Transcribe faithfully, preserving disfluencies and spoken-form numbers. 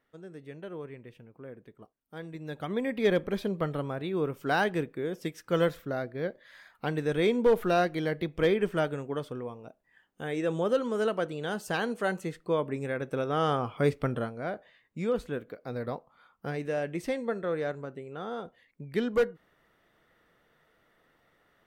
வந்து இந்த ஜெண்டர் ஓரியன்டேஷனுக்குள்ளே எடுத்துக்கலாம். அண்ட் இந்த கம்யூனிட்டியை ரெப்ரசென்ட் பண்ணுற மாதிரி ஒரு ஃப்ளாக் இருக்குது, சிக்ஸ் கலர்ஸ் ஃப்ளாகு. அண்ட் இது ரெயின்போ ஃப்ளாக் இல்லாட்டி ப்ரைடு ஃப்ளாக்னு கூட சொல்லுவாங்க. இதை முதல் முதல்ல பார்த்தீங்கன்னா சான் ஃப்ரான்சிஸ்கோ அப்படிங்கிற இடத்துல தான் ஹைஸ் பண்ணுறாங்க. யூஎஸில் இருக்குது அந்த இடம். இதை டிசைன் பண்ணுறவர் யாருன்னு பார்த்தீங்கன்னா கில்பர்ட்